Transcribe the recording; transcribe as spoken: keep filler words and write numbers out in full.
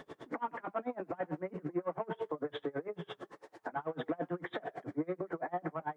Our company invited me to be your host for this series, and I was glad to accept to be able to add what I